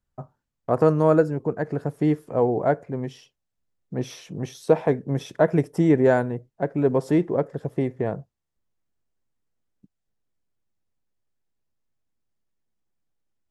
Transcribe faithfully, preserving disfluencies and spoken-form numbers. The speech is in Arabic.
اعتقد ان هو لازم يكون اكل خفيف او اكل مش مش مش صحي، مش اكل كتير يعني، اكل بسيط واكل خفيف يعني.